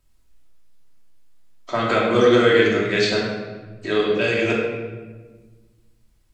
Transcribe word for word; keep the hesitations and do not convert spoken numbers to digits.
Kanka Burger'a girdim geçen. Yıl,